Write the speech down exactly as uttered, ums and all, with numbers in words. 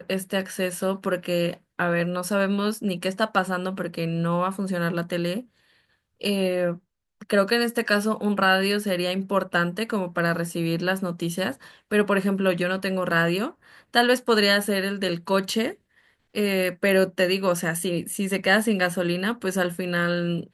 este acceso porque, a ver, no sabemos ni qué está pasando porque no va a funcionar la tele. Eh, Creo que en este caso un radio sería importante como para recibir las noticias, pero por ejemplo yo no tengo radio, tal vez podría ser el del coche, eh, pero te digo, o sea, si, si se queda sin gasolina, pues al final